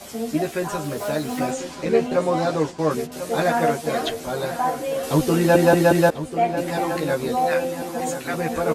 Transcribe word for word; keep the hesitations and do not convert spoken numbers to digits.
y defensas metálicas en el tramo de Ador Horn a la carretera Chapala. Autoridades autorizaron que la vialidad es clave para